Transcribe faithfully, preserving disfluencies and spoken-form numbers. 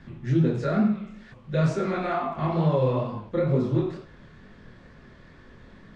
județean. De asemenea, am prevăzut